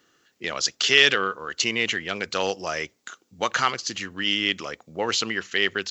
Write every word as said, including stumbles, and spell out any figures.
you know, as a kid or, or a teenager, young adult, like what comics did you read? Like what were some of your favorites?